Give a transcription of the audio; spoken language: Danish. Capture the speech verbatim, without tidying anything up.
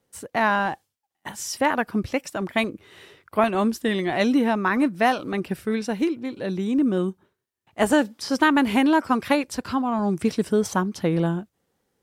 er, er svært og komplekst omkring grøn omstilling og alle de her mange valg, man kan føle sig helt vildt alene med. Altså, så snart man handler konkret, så kommer der nogle virkelig fede samtaler.